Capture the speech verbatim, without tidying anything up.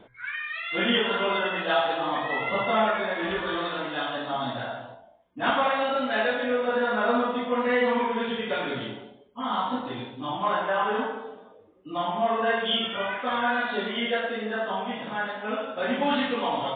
വലിയ പ്രചോദനമില്ലാത്ത എന്നാണോ പ്രസ്ഥാനത്തിന് വലിയ പ്രയോജനമില്ലാത്ത എന്നാണ് ഞാൻ പറയുന്നത്. നിലവിലുള്ളത് നിലനിർത്തിക്കൊണ്ടേ നമുക്ക് വികസിപ്പിക്കാൻ കഴിയും. ആ അർത്ഥത്തിൽ നമ്മളെല്ലാവരും നമ്മളുടെ ഈ പ്രസ്ഥാന ശരീരത്തിന്റെ സംവിധാനങ്ങൾ പരിപോഷിക്കുന്നതാണ്.